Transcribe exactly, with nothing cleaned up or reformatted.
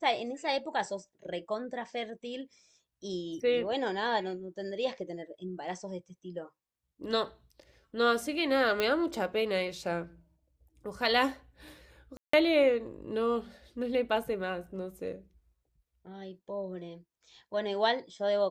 esa, en esa época sos recontra fértil y, y Sí. bueno, nada, no, no tendrías que tener embarazos de este estilo. No. No, así que nada, me da mucha pena ella. Ojalá, ojalá le, no, no le pase más, no sé. Ay, pobre. Bueno, igual yo debo